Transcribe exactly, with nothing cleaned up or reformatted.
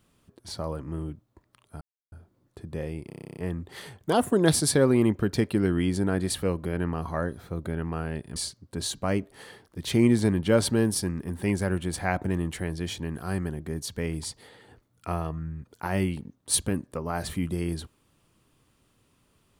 solid mood uh, today, and not for necessarily any particular reason. I just feel good in my heart, feel good in my, despite the changes and adjustments and, and things that are just happening and transitioning, I'm in a good space. Um, I spent the last few days